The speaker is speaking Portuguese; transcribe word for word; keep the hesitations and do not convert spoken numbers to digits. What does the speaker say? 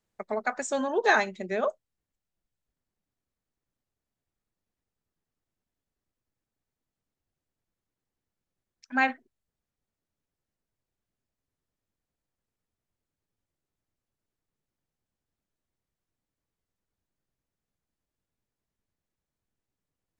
Pra colocar a pessoa no lugar, entendeu? Mas,